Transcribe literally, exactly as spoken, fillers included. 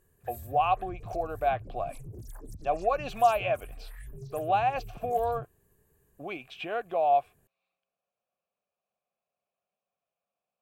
a wobbly quarterback play. Now, what is my evidence? The last four weeks, Jared Goff